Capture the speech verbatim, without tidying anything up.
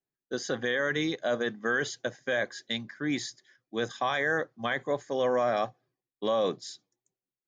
The severity of adverse effects increased with higher microfilarial loads.